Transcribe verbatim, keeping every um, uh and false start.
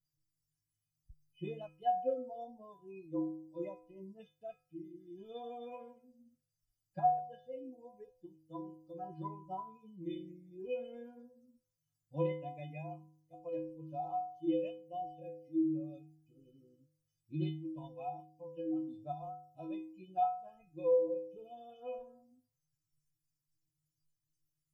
C'est la pierre de Montmorillon, regardez mes statues, car de ces mauvais tout le temps, comme un jour dans une mire. On est un gaillard, car pour les froussards, qui reste dans sa culotte. Il est tout en bas, porte un bivard, avec une ardingote.